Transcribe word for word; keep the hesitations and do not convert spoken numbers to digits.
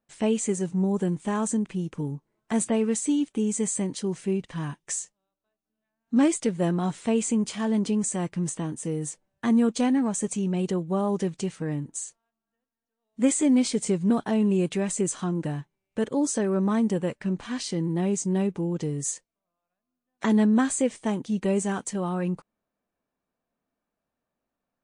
faces of more than one thousand people, as they received these essential food packs. Most of them are facing challenging circumstances, and your generosity made a world of difference. This initiative not only addresses hunger, but also a reminder that compassion knows no borders. And a massive thank you goes out to our incredible